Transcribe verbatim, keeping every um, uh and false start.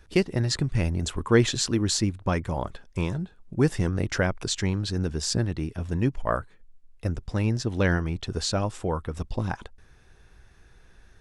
Kit and his companions were graciously received by Gaunt, and with him they trapped the streams in the vicinity of the new park and the plains of Laramie to the South Fork of the Platte.